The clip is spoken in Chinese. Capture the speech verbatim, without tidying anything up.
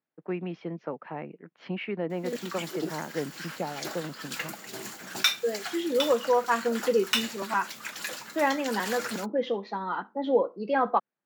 闺蜜先走开，情绪的那个激动先她冷静下来，这种情况。对，就是如果说发生激烈冲突的话，虽然那个男的可能会受伤啊，但是我一定要保